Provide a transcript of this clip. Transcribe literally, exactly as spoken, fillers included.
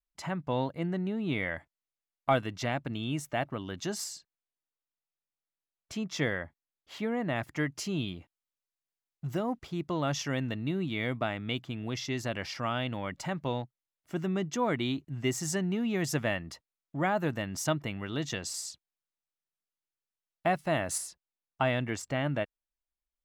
temple in the new year. Are the Japanese that religious? Teacher, hereinafter tea. Though people usher in the new year by making wishes at a shrine or temple, for the majority this is a New Year's event, rather than something religious. F S. I understand that